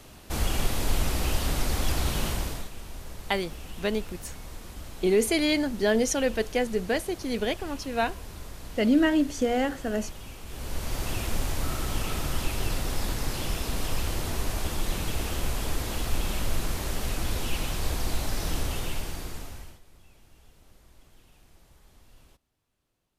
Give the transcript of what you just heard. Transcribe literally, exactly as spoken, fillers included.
Allez, bonne écoute. Hello Céline, bienvenue sur le podcast de Boss Équilibré, comment tu vas ? Salut Marie-Pierre, ça va super.